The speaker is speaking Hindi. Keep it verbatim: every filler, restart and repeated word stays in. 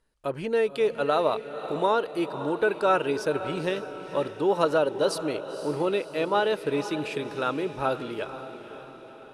अभिनय के अलावा कुमार एक मोटर कार रेसर भी हैं और दो हज़ार दस में उन्होंने एम आर एफ़ रेसिंग श्रृंखला में भाग लिया।